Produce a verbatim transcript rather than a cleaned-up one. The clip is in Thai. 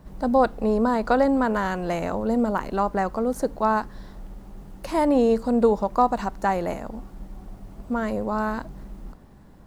แต่บทนี้ใหม่ก็เล่นมานานแล้วเล่นมาหลายรอบแล้วก็รู้สึกว่าแค่นี้คนดูเขาก็ประทับใจแล้วใหม่ว่า